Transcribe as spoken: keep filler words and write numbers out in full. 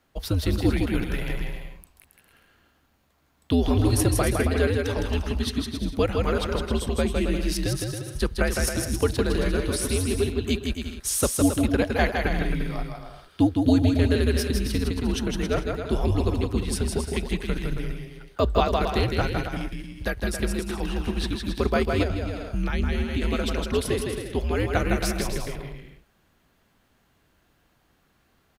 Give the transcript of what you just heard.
Option C को read करते हैं तो हम लोग इसे बाय करने जा रहे हैं थाउजेंड रुपीज के ऊपर हमारा स्टॉप लॉस होगा ये रेजिस्टेंस जब प्राइस इसके ऊपर चला जाएगा तो सेम लेवल पे एक एक सपोर्ट की तरह एक्ट करेगा तो कोई भी कैंडल अगर इसके नीचे से क्लोज कर देगा तो हम लोग अपनी पोजीशन को एग्जिट कर देंगे। अब बात करते हैं टारगेट की दैट मींस कि हमने थाउजेंड रुपीज के ऊपर बाय किया नाइन नाइंटी हमारा स्टॉप लॉस है तो हमारे टारगेट्स क्या होंगे